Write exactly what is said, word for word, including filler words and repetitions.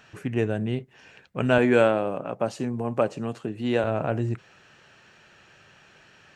Au fil des années, on a eu à, à passer une bonne partie de notre vie à, à les